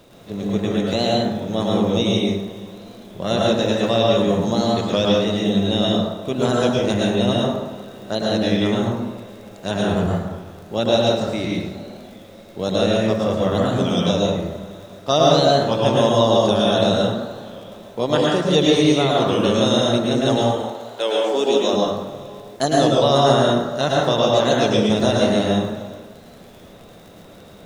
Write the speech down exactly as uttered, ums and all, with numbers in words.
من كل مكان وما هو ميت، وهكذا إخراجهم ما إخراجهم من النار، كل هذا من أهل النار الذين هم أهلها، ولا تخفي ولا يخفف عنهم عذابه. قال رحمه الله تعالى: وما احتج به بعض العلماء أنه لو فرض أن الله أخبر بعدم فنائها